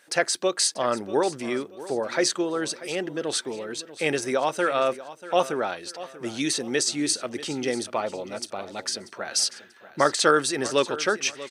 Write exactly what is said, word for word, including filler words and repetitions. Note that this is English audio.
textbooks on worldview for high schoolers and middle schoolers, and is the author of Authorized, The Use and Misuse of the King James Bible, and that's by Lexham Press. Mark serves in his local church